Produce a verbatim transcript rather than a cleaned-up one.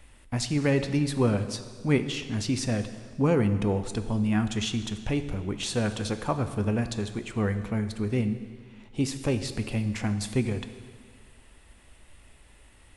As he read these words, which, as he said, were endorsed upon the outer sheet of paper which served as a cover for the letters which were enclosed within, his face became transfigured.